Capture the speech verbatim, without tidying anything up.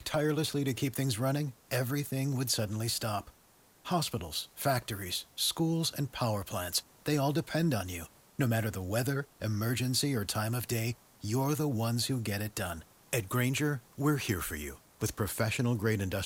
tirelessly to keep things running, everything would suddenly stop. Hospitals, factories, schools, and power plants, they all depend on you. No matter the weather, emergency, or time of day, you're the ones who get it done. At Grainger, we're here for you with professional-grade industrial